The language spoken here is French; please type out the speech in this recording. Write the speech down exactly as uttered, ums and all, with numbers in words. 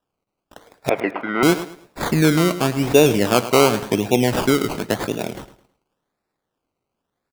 Avec le, Simenon envisage les rapports entre le romancier et son personnage.